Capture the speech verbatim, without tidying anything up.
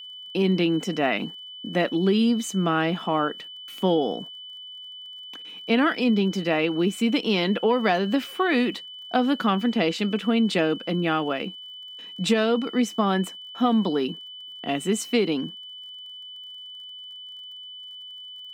ending today that leaves my heart full. In our ending today, we see the end, or rather the fruit, of the confrontation between Job and Yahweh. Job responds humbly, as is fitting.